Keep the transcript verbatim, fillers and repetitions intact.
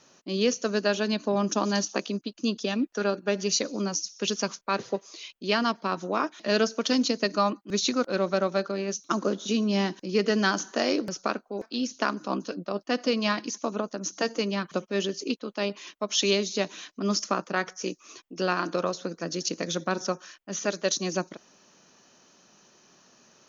Jest to wydarzenie połączone z takim piknikiem, który odbędzie się u nas w Pyrzycach w parku Jana Pawła. Rozpoczęcie tego wyścigu rowerowego jest o godzinie jedenastej z parku i stamtąd do Tetynia i z powrotem z Tetynia do Pyrzyc i tutaj po przyjeździe mnóstwo atrakcji dla dorosłych, dla dzieci, także bardzo serdecznie zapraszam.